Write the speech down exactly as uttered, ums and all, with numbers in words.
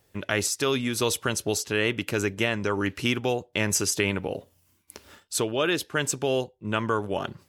And I still use those principles today because, again, they're repeatable and sustainable. So what is principle number one?